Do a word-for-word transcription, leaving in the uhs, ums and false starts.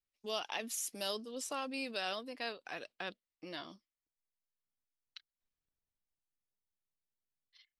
Well, I've smelled the wasabi, but I don't think I've, I, I, no.